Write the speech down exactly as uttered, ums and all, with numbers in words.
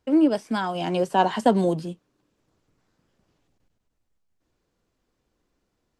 ابني بسمعه يعني بس على حسب مودي.